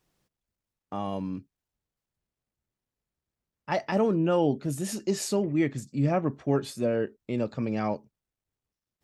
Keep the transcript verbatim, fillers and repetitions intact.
Um, I I don't know because this is it's so weird because you have reports that are you know coming out